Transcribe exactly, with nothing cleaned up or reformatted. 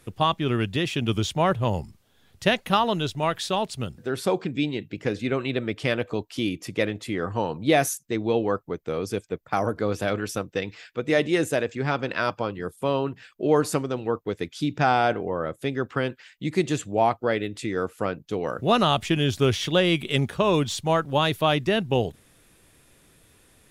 a popular addition to the smart home. Tech columnist Mark Saltzman. They're so convenient because you don't need a mechanical key to get into your home. Yes, they will work with those if the power goes out or something. But the idea is that if you have an app on your phone, or some of them work with a keypad or a fingerprint, you could just walk right into your front door. One option is the Schlage Encode Smart Wi-Fi Deadbolt.